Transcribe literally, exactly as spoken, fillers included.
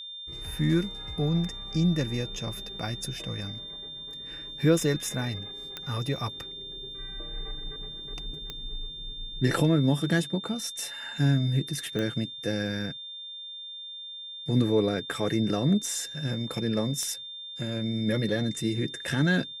für und in der Wirtschaft beizusteuern. Hör selbst rein. Audio ab. Willkommen im Machergeist-Podcast. Ähm, heute das Gespräch mit der äh, wundervollen Karin Lanz. Ähm, Karin Lanz, ähm, ja, wir lernen sie heute kennen